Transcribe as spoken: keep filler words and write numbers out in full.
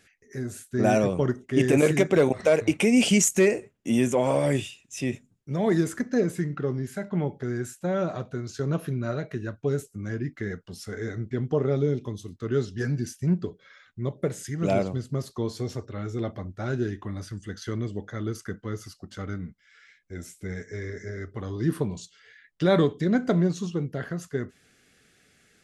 Este, Claro. Y porque tener que sí, preguntar, ¿y qué dijiste? Y es, ay, sí, no, y es que te sincroniza como que esta atención afinada que ya puedes tener y que pues eh, en tiempo real en el consultorio es bien distinto. No percibes las claro. mismas cosas a través de la pantalla y con las inflexiones vocales que puedes escuchar en, este, eh, eh, por audífonos. Claro, tiene también sus ventajas que